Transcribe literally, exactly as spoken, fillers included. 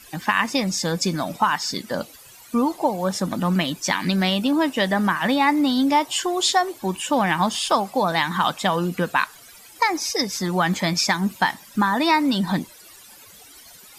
发现蛇颈龙化石的。如果我什么都没讲，你们一定会觉得玛丽安妮应该出身不错，然后受过良好教育，对吧？但事实完全相反，玛丽安妮很